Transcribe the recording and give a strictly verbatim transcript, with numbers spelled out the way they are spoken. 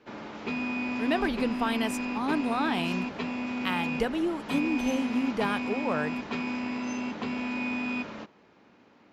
Remember, you can find us online at W N K U dot org